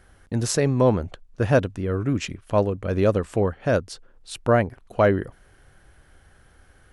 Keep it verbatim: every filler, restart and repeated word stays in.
In the same moment, the head of the Aruji, followed by the other four heads, sprang at Kwairyō.